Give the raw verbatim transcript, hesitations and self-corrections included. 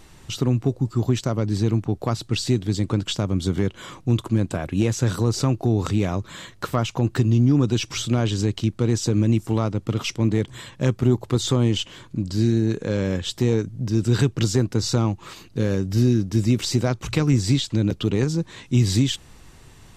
Mostrou um pouco o que o Rui estava a dizer, um pouco quase parecido de vez em quando que estávamos a ver um documentário. E essa relação com o real que faz com que nenhuma das personagens aqui pareça manipulada para responder a preocupações de, uh, de, de representação, uh, de, de diversidade, porque ela existe na natureza, existe